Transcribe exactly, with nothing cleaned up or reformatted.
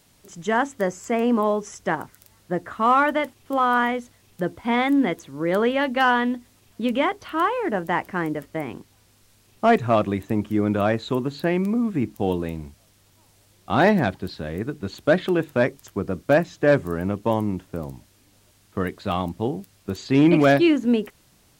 It's just the same old stuff. The car that flies, the pen that's really a gun. You get tired of that kind of thing. I'd hardly think you and I saw the same movie, Pauline. I have to say that the special effects were the best ever in a Bond film. For example, the scene where... Excuse me.